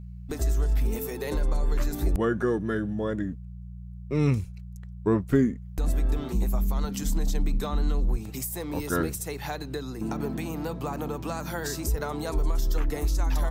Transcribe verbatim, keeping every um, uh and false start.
Bitches repeat. If it ain't about riches, please wake up, make money. Mm. Repeat. Don't speak to me. If I find out you snitch and be gone in a week. He sent me okay. his mixtape, had to delete. I've been beating the block, no the block hurt. She said I'm young, but my stroke ain't shocked her.